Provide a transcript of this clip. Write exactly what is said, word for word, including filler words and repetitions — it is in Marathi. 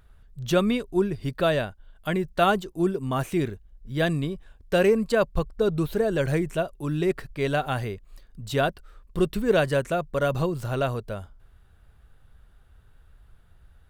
जमी उल हिकाया आणि ताज उल मासीर यांनी तरेनच्या फक्त दुसऱ्या लढाईचा उल्लेख केला आहे, ज्यात पृथ्वीराजाचा पराभव झाला होता.